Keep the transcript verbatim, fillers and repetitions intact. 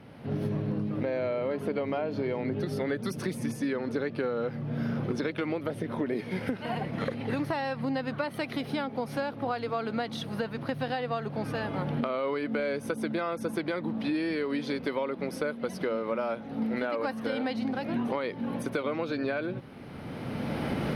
Mais euh, ouais, c'est dommage et on est tous, on est tous tristes ici. On dirait que, on dirait que le monde va s'écrouler. Et donc ça, vous n'avez pas sacrifié un concert pour aller voir le match. Vous avez préféré aller voir le concert. Euh, oui, ben ça s'est bien, ça s'est bien goupillé. Et oui, j'ai été voir le concert parce que voilà, on est. C'était quoi, c'était Imagine Dragons ? Oui, c'était vraiment génial.